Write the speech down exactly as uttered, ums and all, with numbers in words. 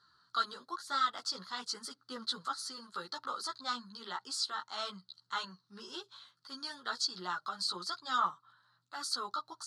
Có những quốc gia đã triển khai chiến dịch tiêm chủng vaccine với tốc độ rất nhanh như là Israel, Anh, Mỹ, thế nhưng đó chỉ là con số rất nhỏ. Đa số các quốc